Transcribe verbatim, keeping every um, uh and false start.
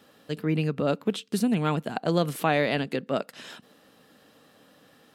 like reading a book, which there's nothing wrong with that. I love a fire and a good book.